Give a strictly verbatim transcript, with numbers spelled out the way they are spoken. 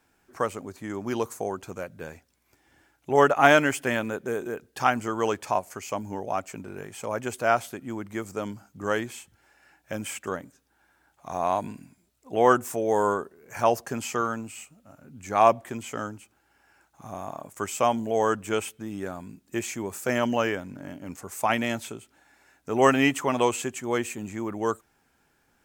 present with you, and we look forward to that day. Lord, I understand that, that, that times are really tough for some who are watching today, so I just ask that you would give them grace and strength. Um, Lord, for health concerns, uh, job concerns, uh, for some, Lord, just the um, issue of family and, and for finances. The Lord, in each one of those situations, you would work